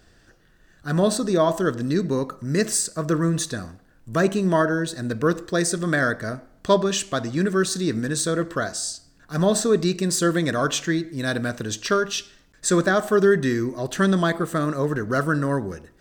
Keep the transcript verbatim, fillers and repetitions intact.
I'm also the author of the new book, Myths of the Runestone, Viking Martyrs and the Birthplace of America, published by the University of Minnesota Press. I'm also a deacon serving at Arch Street United Methodist Church, so without further ado, I'll turn the microphone over to Reverend Norwood.